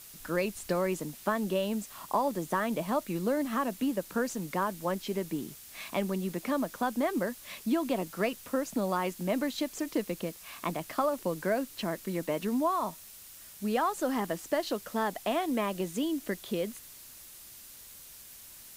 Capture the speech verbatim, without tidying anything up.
Great stories and fun games, all designed to help you learn how to be the person God wants you to be. And when you become a club member, you'll get a great personalized membership certificate and a colorful growth chart for your bedroom wall. We also have a special club and magazine for kids